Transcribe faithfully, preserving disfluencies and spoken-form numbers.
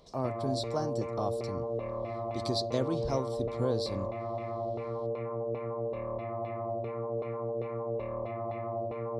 are transplanted often, because every healthy person